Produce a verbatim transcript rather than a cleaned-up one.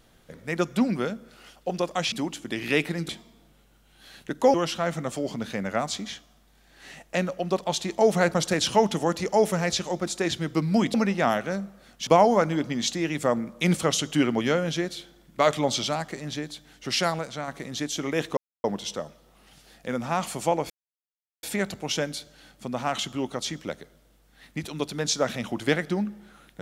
Nee, dat doen we omdat als je doet, we de rekening de code doorschuiven naar volgende generaties. En omdat als die overheid maar steeds groter wordt, die overheid zich ook met steeds meer bemoeit. De komende jaren bouwen, waar nu het ministerie van Infrastructuur en Milieu in zit, Buitenlandse Zaken in zit, Sociale Zaken in zit, zullen leeg komen te staan. In Den Haag vervallen veertig procent van de Haagse bureaucratieplekken. Niet omdat de mensen daar geen goed werk doen.